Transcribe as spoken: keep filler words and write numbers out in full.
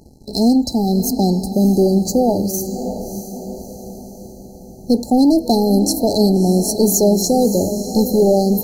and time spent when doing chores. The point of balance for animals is their shoulder. If you are in